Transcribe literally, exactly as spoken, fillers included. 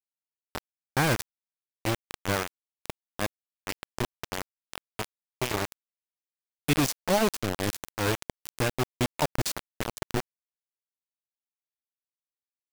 It is also necessary that the opposite